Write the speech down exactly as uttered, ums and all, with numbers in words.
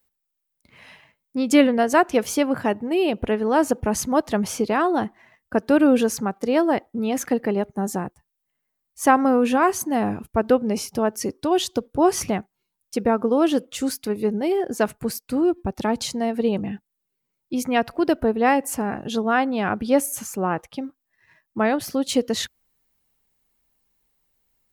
Неделю назад я все выходные провела за просмотром сериала, который уже смотрела несколько лет назад. Самое ужасное в подобной ситуации то, что после тебя гложет чувство вины за впустую потраченное время. Из ниоткуда появляется желание объесться сладким. В моем случае это ш-